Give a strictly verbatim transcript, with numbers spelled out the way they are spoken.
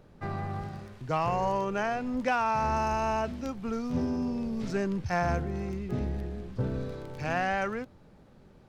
Gone and got the blues in Paris, Paris.